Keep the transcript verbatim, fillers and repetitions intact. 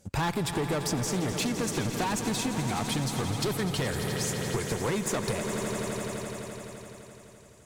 Package pickups and see your cheapest and fastest shipping options from different carriers with the rates update.